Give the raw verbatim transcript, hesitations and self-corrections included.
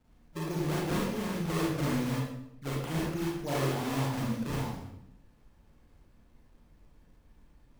It is represented in the agreement that can't be played on the home film.